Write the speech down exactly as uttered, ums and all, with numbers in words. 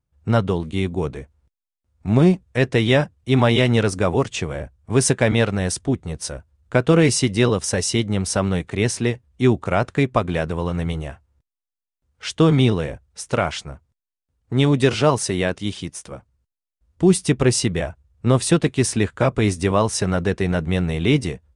на долгие годы. Мы — это я и моя неразговорчивая, высокомерная спутница, которая сидела в соседнем со мной кресле и украдкой поглядывала на меня. Что, милая, страшно? Не удержался я от ехидства. Пусть и про себя, но все-таки слегка поиздевался над этой надменной леди,